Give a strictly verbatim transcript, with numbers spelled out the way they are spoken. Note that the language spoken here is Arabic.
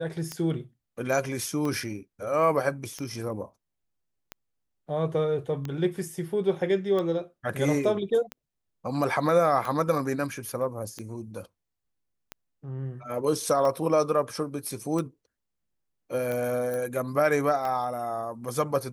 الاكل السوري. الاكل السوشي، اه بحب السوشي طبعا. اه ط- طب ليك في السي فود والحاجات دي ولا لا؟ جربتها قبل اكيد. كده؟ اما الحماده حماده ما بينامش بسببها السي فود ده. امم. بص على طول اضرب شوربه سي فود، آه جمبري بقى، على بظبط